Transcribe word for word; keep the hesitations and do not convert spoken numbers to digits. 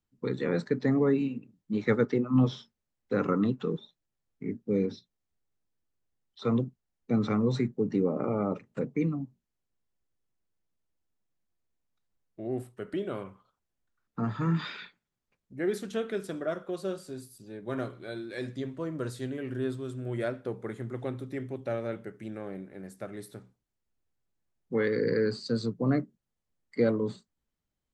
Pues ya ves que tengo ahí, mi jefe tiene unos terrenitos y pues ando pensando si cultivar pepino. Uf, pepino. Ajá, Yo había escuchado que el sembrar cosas, este, bueno, el, el tiempo de inversión y el riesgo es muy alto. Por ejemplo, ¿cuánto tiempo tarda el pepino en, en estar listo? pues se supone que a los